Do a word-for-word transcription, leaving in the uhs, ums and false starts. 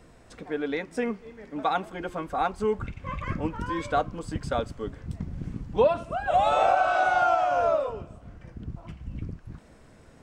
Kapelle Lenzing, im Wahnfrieder vom Fahnenzug und die Stadtmusik Salzburg. Prost!